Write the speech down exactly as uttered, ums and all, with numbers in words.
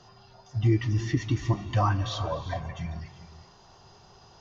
Due to the fifty-foot dinosaur ravaging them.